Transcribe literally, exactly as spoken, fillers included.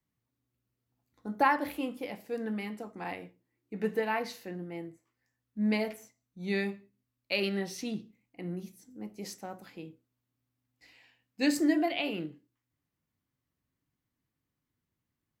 Want daar begint je fundament ook mee. Je bedrijfsfundament. Met je energie. En niet met je strategie. Dus nummer één.